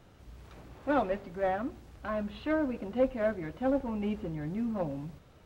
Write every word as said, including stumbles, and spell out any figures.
Well, Mister Graham, I'm sure we can take care of your telephone needs in your new home.